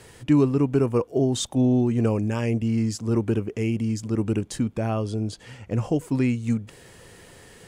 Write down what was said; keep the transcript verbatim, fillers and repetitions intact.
do a little bit of an old school, you know, nineties, little bit of eighties, little bit of two thousands, and hopefully you